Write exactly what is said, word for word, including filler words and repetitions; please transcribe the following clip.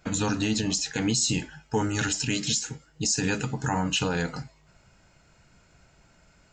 Обзор деятельности Комиссии по миростроительству и Совета по правам человека.